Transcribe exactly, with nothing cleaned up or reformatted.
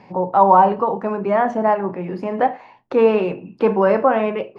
o, o algo, o que me pidan hacer algo que yo sienta que, que puede poner